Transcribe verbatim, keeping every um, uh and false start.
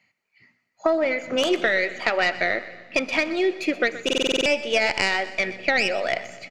Holler's neighbors, however, continued to perceive the idea as imperialist.